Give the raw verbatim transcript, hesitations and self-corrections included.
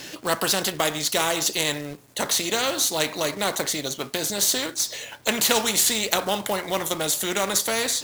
represented by these guys in tuxedos, like like not tuxedos, but business suits, until we see at one point one of them has food on his face.